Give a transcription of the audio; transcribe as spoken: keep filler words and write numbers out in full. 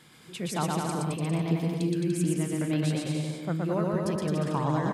yourself to panic if you do receive information from your particular caller